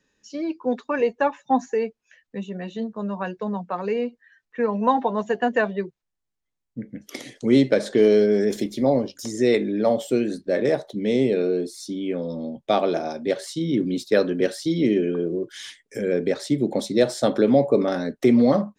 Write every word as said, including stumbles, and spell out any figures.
contre l'État français. Mais j'imagine qu'on aura le temps d'en parler plus longuement pendant cette interview. Oui, parce que effectivement, je disais lanceuse d'alerte, mais euh, si on parle à Bercy, au ministère de Bercy, euh, euh, Bercy vous considère simplement comme un témoin